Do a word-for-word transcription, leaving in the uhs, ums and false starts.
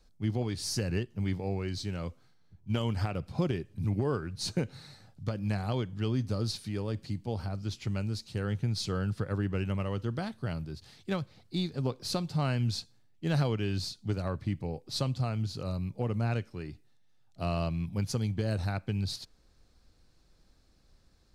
We've always said it, and we've always, you know, known how to put it in words. But now it really does feel like people have this tremendous care and concern for everybody, no matter what their background is. You know, even, look, sometimes, you know how it is with our people. Sometimes um, automatically, um, when something bad happens